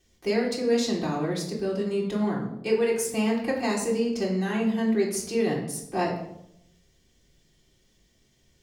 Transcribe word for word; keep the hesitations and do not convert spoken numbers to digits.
their tuition dollars to build a new dorm. It would expand capacity to nine hundred students, but